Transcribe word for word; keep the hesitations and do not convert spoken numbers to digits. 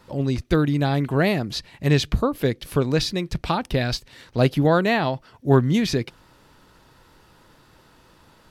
only thirty-nine grams, and is perfect for listening to podcasts like you are now or music.